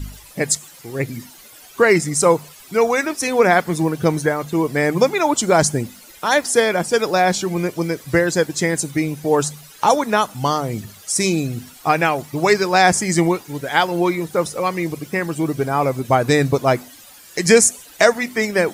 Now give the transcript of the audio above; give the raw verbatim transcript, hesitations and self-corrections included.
That's crazy. Crazy. So, you know, we'll end up seeing what happens when it comes down to it, man. Let me know what you guys think. I've said, I said it last year when the, when the Bears had the chance of being forced. I would not mind seeing, uh, now, the way that last season with, with the Allen Williams stuff, I mean, but the cameras would have been out of it by then, but like, it just, everything that